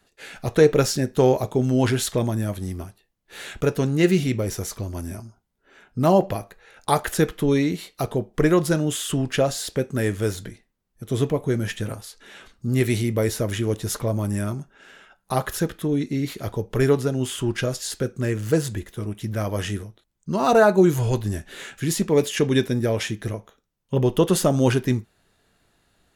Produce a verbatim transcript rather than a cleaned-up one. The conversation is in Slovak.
A to je presne to, ako môžeš sklamania vnímať. Preto nevyhýbaj sa sklamaniam. Naopak, akceptuj ich ako prirodzenú súčasť spätnej väzby. Ja to zopakujem ešte raz. Nevyhýbaj sa v živote sklamaniam, akceptuj ich ako prirodzenú súčasť spätnej väzby, ktorú ti dáva život. No a reaguj vhodne. Vždy si povedz, čo bude ten ďalší krok. Lebo toto sa môže tým